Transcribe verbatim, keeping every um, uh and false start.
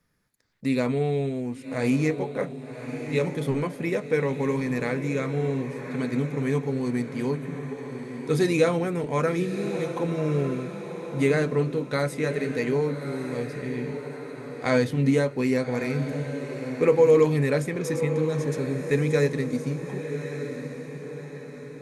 Digamos, hay épocas, digamos que son más frías, pero por lo general, digamos, se mantiene un promedio como de veintiocho. Entonces, digamos, bueno, ahora mismo es como llega de pronto casi a treinta y ocho, a veces, a veces un día puede llegar a cuarenta, pero por lo general siempre se siente una sensación térmica de treinta y cinco.